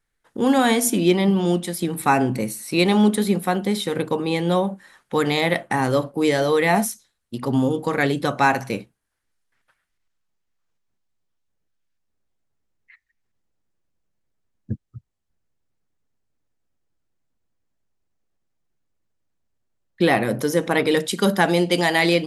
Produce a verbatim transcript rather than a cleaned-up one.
Uno es si vienen muchos infantes. Si vienen muchos infantes, yo recomiendo poner a dos cuidadoras y como un corralito aparte. Claro, entonces para que los chicos también tengan alguien